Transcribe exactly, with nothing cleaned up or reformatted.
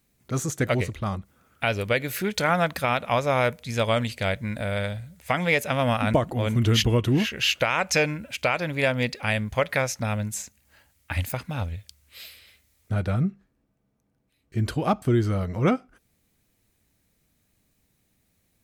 Das ist der große okay. Plan. Also bei gefühlt dreihundert Grad außerhalb dieser Räumlichkeiten äh, fangen wir jetzt einfach mal an und Temperatur. starten, starten wieder mit einem Podcast namens Einfach Marvel. Na dann, Intro ab, würde ich sagen, oder?